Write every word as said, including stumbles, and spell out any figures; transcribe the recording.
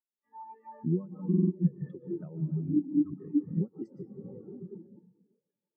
What is to tell me today? What is this?